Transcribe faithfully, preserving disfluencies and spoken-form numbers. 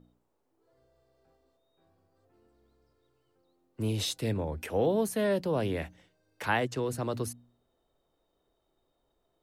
にしても強制とはいえ会長様と